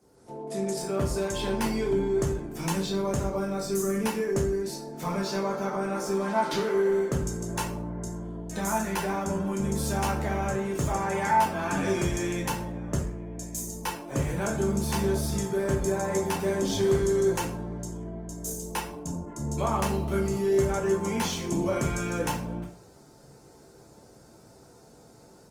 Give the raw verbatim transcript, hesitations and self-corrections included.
Mama, pay me, I wish you well.